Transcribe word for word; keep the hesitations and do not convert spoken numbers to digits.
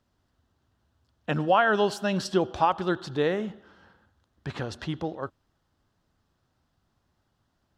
And why are those things still popular today? Because people are